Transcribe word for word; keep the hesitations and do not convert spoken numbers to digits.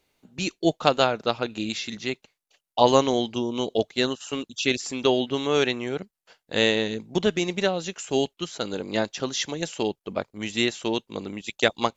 bir o kadar daha gelişilecek alan olduğunu, okyanusun içerisinde olduğumu öğreniyorum. Ee, bu da beni birazcık soğuttu sanırım. Yani çalışmaya soğuttu. Bak müziğe soğutmadı. Müzik yapmak